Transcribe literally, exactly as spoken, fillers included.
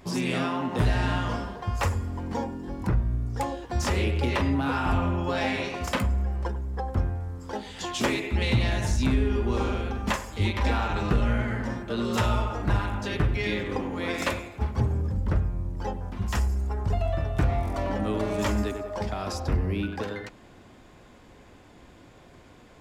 See on down, take it my way, treat me as you would. You gotta learn to love, not to give away. Moving to Costa Rica.